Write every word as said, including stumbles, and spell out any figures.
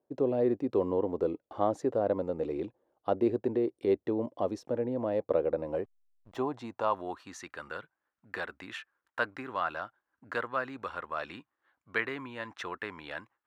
ആയിരത്തി തൊള്ളായിരത്തി തൊണ്ണൂറ് മുതൽ ഹാസ്യതാരമെന്ന നിലയിൽ അദ്ദേഹത്തിൻ്റെ ഏറ്റവും അവിസ്മരണീയമായ പ്രകടനങ്ങൾ ജോ ജീതാ വോഹി സിക്കന്ദർ, ഗർദിഷ്, തക്ദീർവാല, ഗർവാലി ബഹർവാലി, ബഡേ മിയാൻ ചോട്ടെ മിയാൻ,